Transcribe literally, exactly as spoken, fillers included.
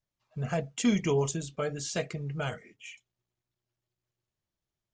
and had two daughters by the second marriage.